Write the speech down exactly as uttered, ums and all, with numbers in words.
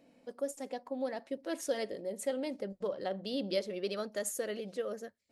Qualcosa che accomuna più persone, tendenzialmente, boh, la Bibbia, cioè mi veniva un testo religioso.